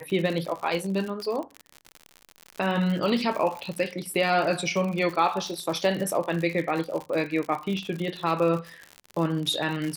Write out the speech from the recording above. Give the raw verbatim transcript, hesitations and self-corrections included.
viel, wenn ich auf Reisen bin und so. Ähm, und ich habe auch tatsächlich sehr, also schon geografisches Verständnis auch entwickelt, weil ich auch äh, Geografie studiert habe und ähm,